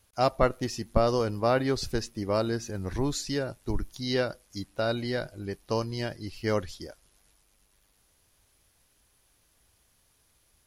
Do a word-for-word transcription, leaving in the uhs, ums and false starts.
Ha participado en varios festivales en Rusia, Turquía, Italia, Letonia y Georgia.